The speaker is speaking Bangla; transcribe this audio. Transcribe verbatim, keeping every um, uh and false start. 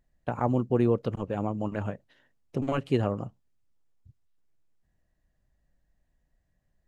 একটা আমূল পরিবর্তন হবে আমার মনে হয়। তোমার কি ধারণা?